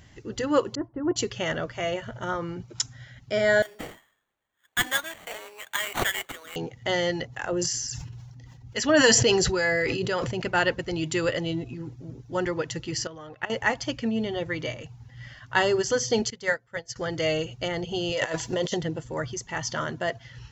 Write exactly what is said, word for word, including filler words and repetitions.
do what just do what you can, okay? Um, and another thing I started doing, and I was, it's one of those things where you don't think about it, but then you do it, and then you wonder what took you so long. I, I take communion every day. I was listening to Derek Prince one day, and he, I've mentioned him before, he's passed on, but